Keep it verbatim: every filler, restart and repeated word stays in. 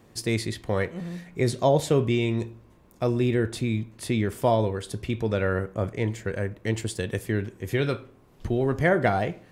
Stacy's point, mm-hmm. is also being a leader to to your followers, to people that are of inter- uh, interested. If you're if you're the pool repair guy,